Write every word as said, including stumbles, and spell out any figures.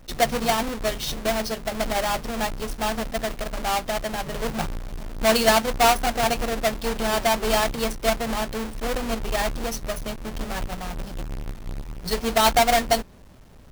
કથિરિયાનું વર્ષ બે હજાર પંદરના રાત્રોના કેસમાં ધરપકડ કરવામાં આવતા તેના વિરોધમાં મોડી રાત ઉપવાસના કાર્યકરો ભડકી ઉઠ્યા હતા. બીઆરટીએસ ડેપોમાં તોડફોડ અને બીઆરટીએસ બસને ફૂંકી મારવામાં આવી હતી, જેથી વાતાવરણ